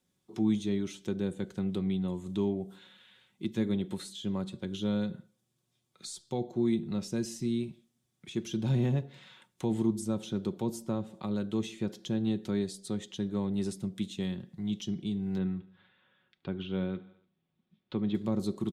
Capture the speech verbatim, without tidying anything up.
pójdzie już wtedy efektem domino w dół i tego nie powstrzymacie. Także spokój na sesji się przydaje, powrót zawsze do podstaw, ale doświadczenie to jest coś, czego nie zastąpicie niczym innym. Także to będzie bardzo krótko.